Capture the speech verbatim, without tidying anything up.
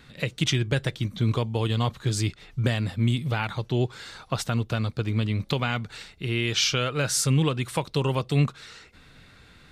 egy kicsit betekintünk abba, hogy a napköziben mi várható, aztán utána pedig megyünk tovább, és lesz nulladik faktor rovatunk.